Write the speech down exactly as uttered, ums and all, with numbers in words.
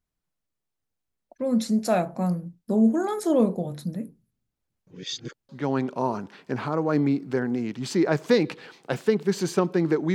그럼 진짜 약간 너무 혼란스러울 것 같은데? Going on, and how do I meet their need? You see, I think I think this is something that we